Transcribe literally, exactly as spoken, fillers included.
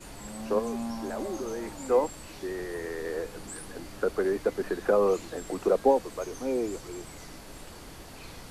Yo laburo de esto, de, de, de ser periodista especializado en cultura pop, en varios medios,